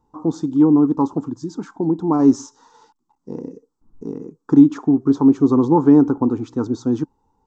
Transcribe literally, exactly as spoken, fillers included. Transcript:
conseguir ou não evitar os conflitos. Isso acho que ficou muito mais é, é, crítico, principalmente nos anos noventa, quando a gente tem as missões de